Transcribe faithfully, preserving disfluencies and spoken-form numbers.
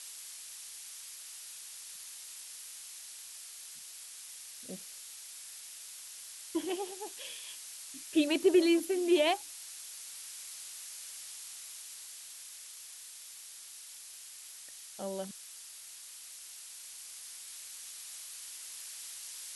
Of. Kıymeti bilinsin diye. Allah.